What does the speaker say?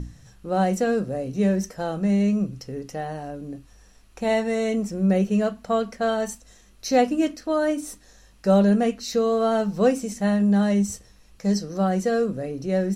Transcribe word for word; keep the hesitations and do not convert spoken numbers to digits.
Riso Radio's coming to town. Kevin's making a podcast, checking it twice. Gotta make sure our voices sound nice, 'cause Riso Radio's